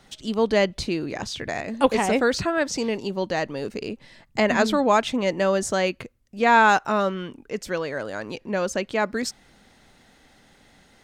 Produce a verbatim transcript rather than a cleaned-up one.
Evil Dead two yesterday. Okay. It's the first time I've seen an Evil Dead movie. And mm. as we're watching it, Noah's like, yeah, um, it's really early on. Noah's like, yeah, Bruce